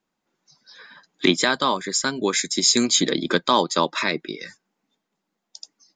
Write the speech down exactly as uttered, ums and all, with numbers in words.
李家道是三国时期兴起的一个道教派别。